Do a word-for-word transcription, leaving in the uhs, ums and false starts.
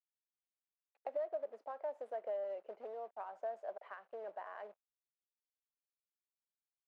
I feel like this podcast is like a continual process of packing a bag